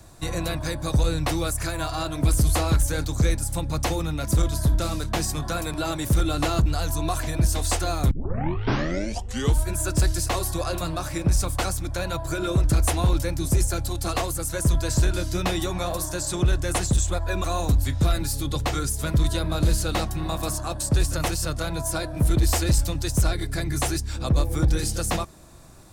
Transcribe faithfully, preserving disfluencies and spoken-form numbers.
In ein Paper rollen, du hast keine Ahnung, was du sagst. Ja, du redest von Patronen, als würdest du damit nicht nur deinen Lami-Füller laden. Also mach hier nicht auf Star. Geh auf Insta, check dich aus, du Allmann, mach hier nicht auf krass mit deiner Brille und halt's Maul. Denn du siehst halt total aus, als wärst du der stille, dünne Junge aus der Schule, der sich durch Rap im Raut. Wie peinlich du doch bist, wenn du jämmerlicher Lappen mal was abstichst. Dann sicher deine Zeiten für die Schicht und ich zeige kein Gesicht, aber würde ich das machen?